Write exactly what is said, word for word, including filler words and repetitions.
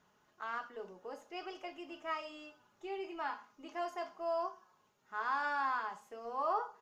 आप लोगों को स्क्रेबल करके दिखाई। क्यों रिद्धिमा, दिखाओ सबको। हाँ, सो